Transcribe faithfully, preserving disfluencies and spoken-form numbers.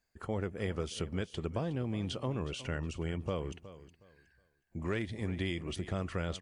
The Court of Ava submit to the by no means onerous terms we imposed. Great, indeed, was the contrast